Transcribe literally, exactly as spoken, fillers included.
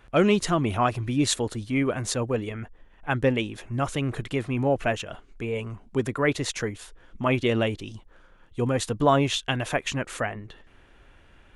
Only tell me how I can be useful to you and Sir William, and believe nothing could give me more pleasure, being, with the greatest truth, my dear lady, your most obliged and affectionate friend,